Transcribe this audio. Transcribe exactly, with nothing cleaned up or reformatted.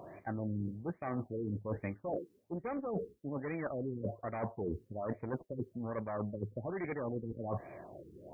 I mean, this sounds very interesting. So, in terms of you know getting your early adopters, right? So let's talk more about that. So, how did you get your early adopters?